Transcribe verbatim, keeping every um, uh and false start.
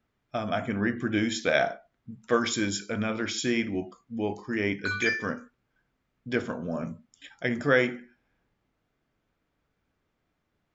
um, I can reproduce that, versus another seed will will create a different different one. I can create